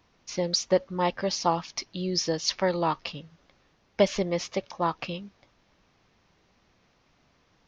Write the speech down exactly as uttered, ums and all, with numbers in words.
mechanisms that Microsoft uses for locking: pessimistic locking.